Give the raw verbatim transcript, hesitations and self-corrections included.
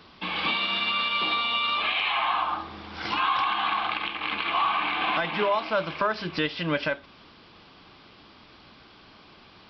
I do also have the first edition, which I